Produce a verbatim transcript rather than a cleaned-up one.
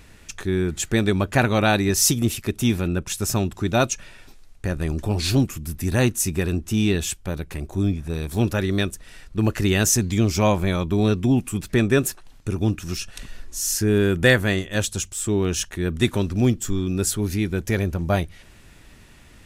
que despendem uma carga horária significativa na prestação de cuidados, pedem um conjunto de direitos e garantias para quem cuida voluntariamente de uma criança, de um jovem ou de um adulto dependente. Pergunto-vos se devem estas pessoas que abdicam de muito na sua vida terem também